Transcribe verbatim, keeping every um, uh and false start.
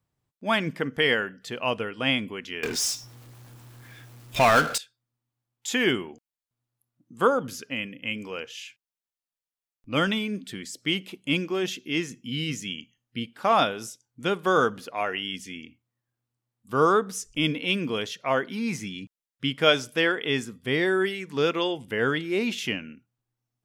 when compared to other languages. Part two. Verbs in English. Learning to speak English is easy because the verbs are easy. Verbs in English are easy because there is very little variation.